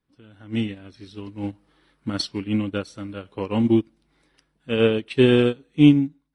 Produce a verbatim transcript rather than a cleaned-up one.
همه عزیزان و مسئولین و دستاندرکاران بود که این